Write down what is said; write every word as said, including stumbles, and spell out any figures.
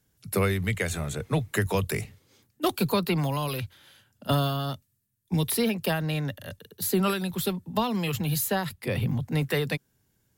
toi, mikä se on se, nukkekoti. Nukkekoti mulla oli, uh, mutta siihenkään niin, siinä oli niinku se valmius niihin sähköihin, mutta niitä ei jotenkin